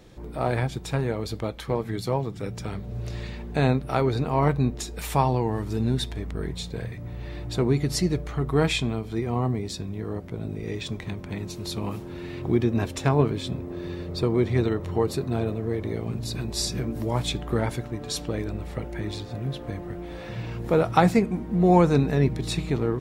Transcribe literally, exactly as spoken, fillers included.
I have to tell you, I was about twelve years old at that time, and I was an ardent follower of the newspaper each day. So we could see the progression of the armies in Europe and in the Asian campaigns and so on. We didn't have television, so we'd hear the reports at night on the radio and, and, and watch it graphically displayed on the front pages of the newspaper. But I think more than any particular